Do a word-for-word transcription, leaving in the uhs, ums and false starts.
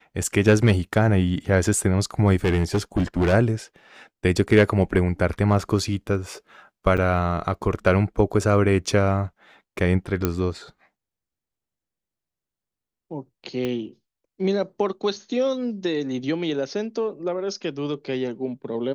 Es que ella es mexicana y, y a veces tenemos como diferencias culturales. De hecho, quería como preguntarte más cositas para acortar un poco esa brecha que hay entre los dos. Ok. Mira, por cuestión del idioma y el acento, la verdad es que dudo que haya algún problema.